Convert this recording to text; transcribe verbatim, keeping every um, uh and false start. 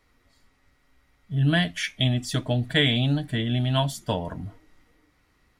Il match iniziò con Kane che eliminò Storm.